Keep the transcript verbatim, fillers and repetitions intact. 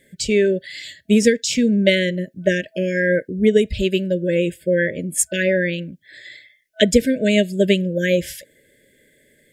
to these are two men that are really paving the way for inspiring a different way of living life.